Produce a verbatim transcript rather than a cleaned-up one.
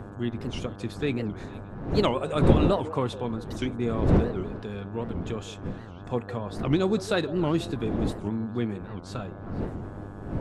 really constructive thing. And you know, I, I got a lot of correspondence, particularly after the, the Rob and Josh podcast. I mean, I would say that most of it was from women, I would say.